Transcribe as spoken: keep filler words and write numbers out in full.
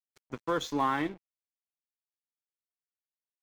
the first line